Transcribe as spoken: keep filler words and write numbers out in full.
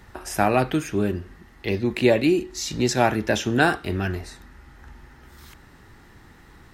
salatu zuen, edukiari sinesgarritasuna emanez.